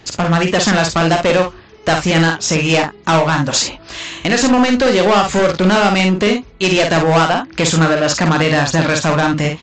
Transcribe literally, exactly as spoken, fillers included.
palmaditas en la espalda, pero Taziana seguía ahogándose. En ese momento llegó afortunadamente Iria Taboada, que es una de las camareras del restaurante,